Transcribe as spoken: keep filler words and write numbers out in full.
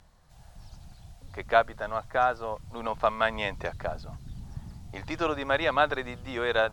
che capitano a caso, lui non fa mai niente a caso. Il titolo di Maria, Madre di Dio, era